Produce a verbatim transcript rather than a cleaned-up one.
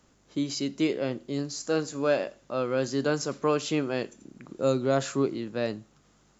He cited an instance where a resident approached him at a grassroots event